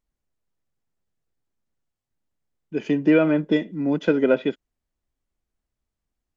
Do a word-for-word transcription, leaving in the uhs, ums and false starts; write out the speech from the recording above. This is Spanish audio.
Definitivamente, muchas gracias.